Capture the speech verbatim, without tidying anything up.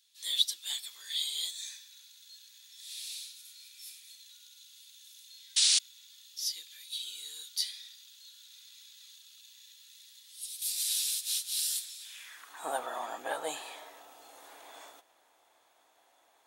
There's the back of her head. Super cute. I love her on her belly.